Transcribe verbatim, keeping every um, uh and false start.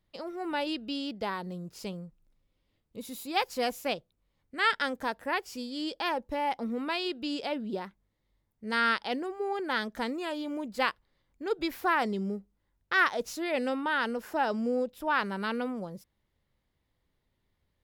nhoma yi bi da ne nkyɛn. Nsusuiɛ kyerɛ sɛ, na anka krakye yi ɛrepɛ nhoma yi bi awia, na ɛno mu na nkanea yi mu gya no bi faa ne mu, a akyire no maa no faa mu toaa nananom wɔn nsa.